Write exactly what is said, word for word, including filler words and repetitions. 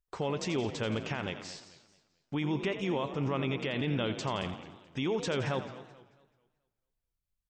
Quality Auto Mechanics. We will get you up and running again in no time. The Auto Help